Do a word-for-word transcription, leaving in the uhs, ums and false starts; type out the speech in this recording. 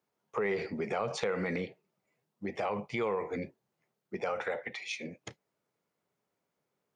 pray without ceremony, without the organ, without repetition.